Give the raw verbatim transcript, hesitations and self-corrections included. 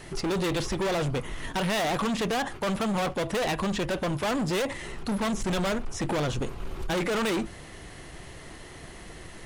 ছিল যে এটার সিকুয়েল আসবে, আর হ্যাঁ এখন সেটা কনফার্ম হওয়ার পথে, এখন সেটা কনফার্ম যে তুফান সিনেমার সিকুয়েল আসবে। আর এই কারণেই